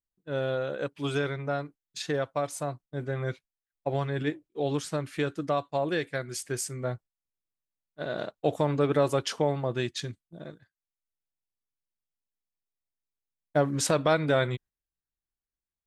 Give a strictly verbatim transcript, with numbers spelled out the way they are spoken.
e, Apple üzerinden şey yaparsan ne denir? Aboneli olursan fiyatı daha pahalı ya kendi sitesinden. E, o konuda biraz açık olmadığı için yani. Yani mesela ben de hani